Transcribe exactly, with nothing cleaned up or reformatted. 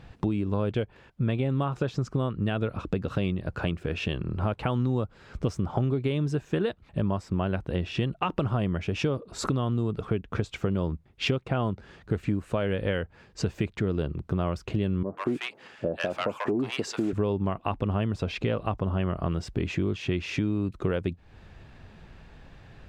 buí láidir me géon math leis an scanán neadidir ach be go chéine a caint fé sin. Tá ceann nua dos an Hunger Games a fille i mas maileat é sin. Oppenheimer sé seo scanán nua a chuid Christopher Nolan. Seo ceann gur fiú fire air sa Victor Lynn gan áras Cillian Murphy sa rol mar Oppenheimer sa scéal Oppenheimer an na spéisiúil sé siúd go raibh